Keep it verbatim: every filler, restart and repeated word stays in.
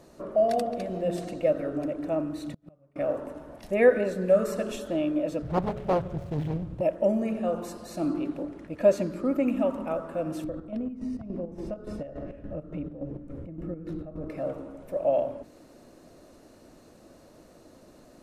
We're all in this together when it comes to public health. There is no such thing as a public health decision that only helps some people, because improving health outcomes for any single subset of people improves public health for all.